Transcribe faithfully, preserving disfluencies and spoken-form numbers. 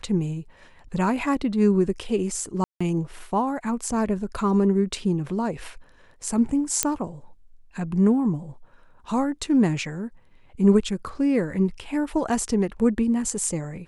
to me that I had to do with a case lying far outside of the common routine of life, something subtle, abnormal, hard to measure, in which a clear and careful estimate would be necessary.